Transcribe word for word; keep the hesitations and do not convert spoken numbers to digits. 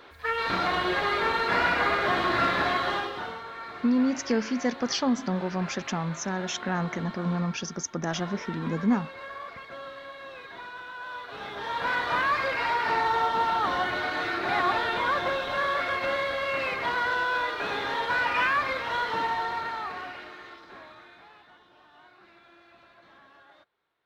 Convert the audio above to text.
Niemiecki oficer potrząsnął głową przecząco, ale szklankę napełnioną przez gospodarza wychylił do dna.